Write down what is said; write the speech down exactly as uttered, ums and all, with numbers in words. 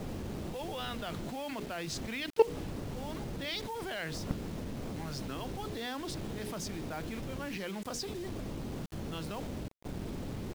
Ou anda como está escrito, ou não tem conversa. Nós não podemos facilitar aquilo que o Evangelho não facilita. Nós não